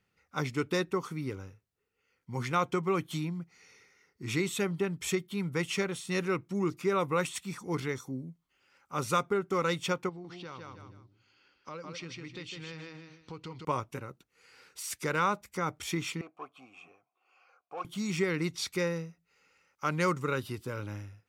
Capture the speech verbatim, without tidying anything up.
až do této chvíle. Možná to bylo tím, že jsem den předtím večer snědl půl kila vlašských ořechů a zapil to rajčatovou šťávou. Ale už je zbytečné potom pátrat. Zkrátka přišly potíže. Potíže lidské a neodvratitelné.